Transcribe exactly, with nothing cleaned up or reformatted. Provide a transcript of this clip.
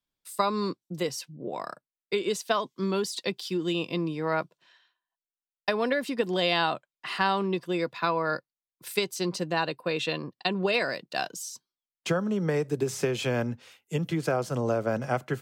from this war. It is felt most acutely in Europe. I wonder if you could lay out how nuclear power fits into that equation and where it does. Germany made the decision in two thousand eleven, after